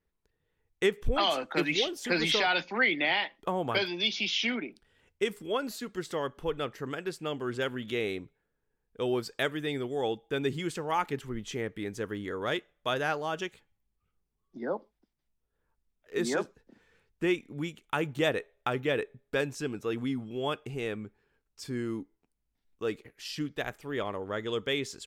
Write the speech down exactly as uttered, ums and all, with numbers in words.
If points, oh, because he, superstar... he shot a three, Nat. Oh my! Because at least he's shooting. If one superstar putting up tremendous numbers every game, it was everything in the world, then the Houston Rockets would be champions every year, right? By that logic. Yep. It's yep. Just, they we I get it. I get it. Ben Simmons, like we want him to like shoot that three on a regular basis.